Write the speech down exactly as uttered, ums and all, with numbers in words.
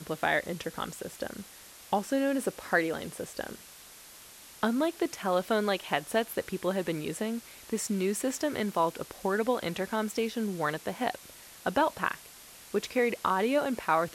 amplifier intercom system, also known as a party line system. Unlike the telephone-like headsets that people had been using, this new system involved a portable intercom station worn at the hip, a belt pack, which carried audio and power